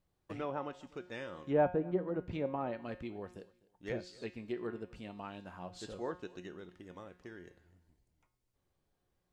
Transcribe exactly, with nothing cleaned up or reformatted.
I don't know how much you put down. Yeah, if they can get rid of P M I, it might be worth it. Yes. They can get rid of the P M I in the house. It's so. worth it to get rid of P M I, period.